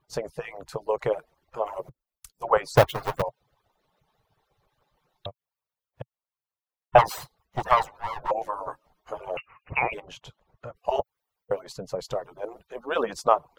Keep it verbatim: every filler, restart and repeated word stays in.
thing to look at um, the way sections evolve. As it has rolled over, uh, changed uh, all really since I started, and it really it's not